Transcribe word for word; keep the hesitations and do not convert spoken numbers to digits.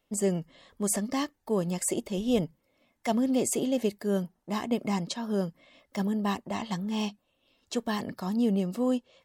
Rừng, một sáng tác của nhạc sĩ Thế Hiển. Cảm ơn nghệ sĩ Lê Việt Cường đã đệm đàn cho Hường. Cảm ơn bạn đã lắng nghe. Chúc bạn có nhiều niềm vui